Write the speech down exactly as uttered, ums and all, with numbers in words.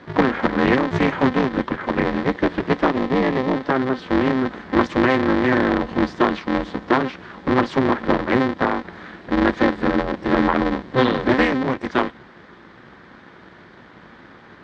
كل حرية وفي حدود لكل حرية. هيك في تعريضية اللي هو بتاع المرسومين مرسومين من مية وخمستاش ومية وستاش ومرسوم واحد وأربعين بتاع النفاذ تبع المعلومة. هذا هو الكتاب.